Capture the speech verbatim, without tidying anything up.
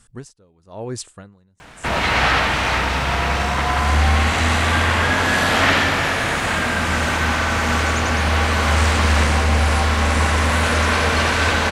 Bristow was always friendliness itself.